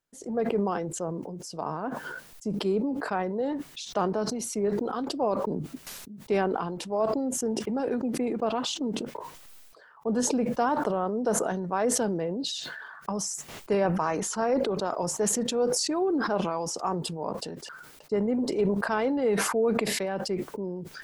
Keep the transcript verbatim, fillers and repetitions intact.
immer gemeinsam, und zwar, sie geben keine standardisierten Antworten. Deren Antworten sind immer irgendwie überraschend. Und es liegt daran, dass ein weiser Mensch aus der Weisheit oder aus der Situation heraus antwortet. Der nimmt eben keine vorgefertigten